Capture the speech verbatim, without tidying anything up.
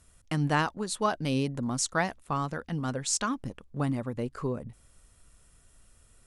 And that was what made the muskrat father and mother stop it whenever they could.